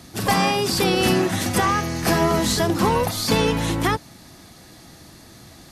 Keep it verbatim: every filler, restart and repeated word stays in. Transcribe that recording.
飞行，大口深呼吸。